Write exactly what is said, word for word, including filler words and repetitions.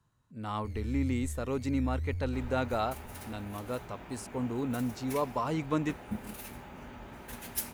ನಾವ್ ಡೆಲ್ಲಿಲಿ ಸರೋಜಿನಿ ಮಾರ್ಕೆಟ್ಟಲ್ಲಿದ್ದಾಗ ನನ್ ಮಗ ತಪ್ಪಿಸ್ಕೊಂಡು ನನ್ ಜೀವ ಬಾಯಿಗ್ ಬಂದಿತ್ತು.